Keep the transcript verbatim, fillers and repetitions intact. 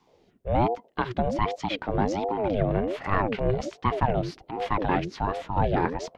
Mit achtundsechzig Komma sieben Millionen Franken ist der Verlust im Vergleich zur Vorjahresbilanz